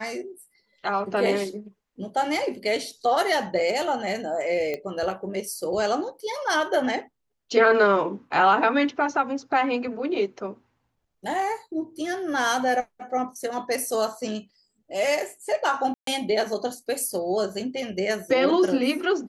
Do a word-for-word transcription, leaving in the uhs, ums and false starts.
ela tá nem aí. Não tá nem aí, porque a história dela, né, é, quando ela começou, ela não tinha nada, né? Tinha não. Ela realmente passava uns perrengues bonitos. É, não tinha nada, era para ser uma pessoa assim, é, sei lá, compreender as outras pessoas, entender as Pelos outras. livros